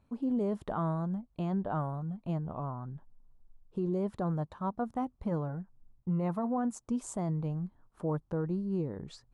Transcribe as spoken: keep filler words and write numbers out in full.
He lived on and on and on. He lived on the top of that pillar, never once descending, for thirty years.